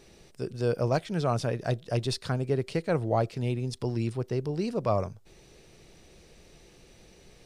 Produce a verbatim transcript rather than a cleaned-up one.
the, the election is honest. I, I, I just kind of get a kick out of why Canadians believe what they believe about them.